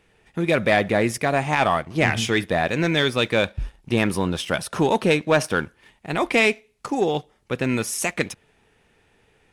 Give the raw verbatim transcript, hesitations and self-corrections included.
And we got a bad guy. He's got a hat on. Yeah, mm-hmm. sure, he's bad. And then there's like a damsel in distress. Cool. Okay, Western. And okay, cool. But then the second